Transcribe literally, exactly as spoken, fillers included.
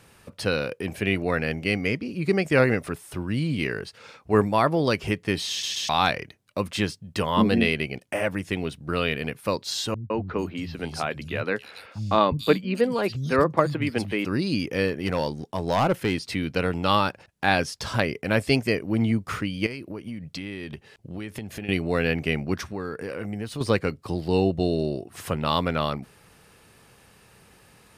to Infinity War and Endgame, maybe you can make the argument for three years where Marvel like hit this stride of just dominating mm-hmm. and everything was brilliant and it felt so cohesive and tied together. Um, but even like there are parts of even phase three and, you know, a, a lot of phase two that are not as tight. And I think that when you create what you did with Infinity War and Endgame, which were, I mean, this was like a global phenomenon.